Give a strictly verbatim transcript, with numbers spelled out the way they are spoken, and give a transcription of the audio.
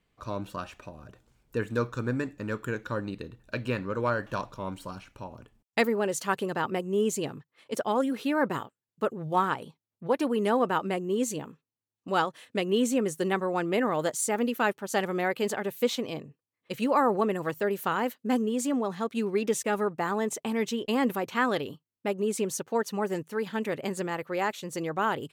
com slash pod. There's no commitment and no credit card needed. Again, rotowire.com slash pod. Everyone is talking about magnesium. It's all you hear about. But why? What do we know about magnesium? Well, magnesium is the number one mineral that seventy-five percent of Americans are deficient in. If you are a woman over thirty-five, magnesium will help you rediscover balance, energy, and vitality. Magnesium supports more than three hundred enzymatic reactions in your body